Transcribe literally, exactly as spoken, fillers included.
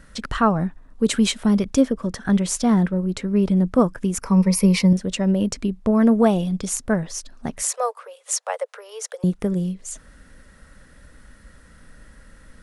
power, which we should find it difficult to understand were we to read in a book these conversations which are made to be borne away and dispersed like smoke wreaths by the breeze beneath the leaves.